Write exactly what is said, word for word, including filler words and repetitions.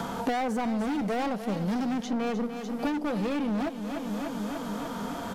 após a mãe dela, Fernanda Montenegro, concorrer, né,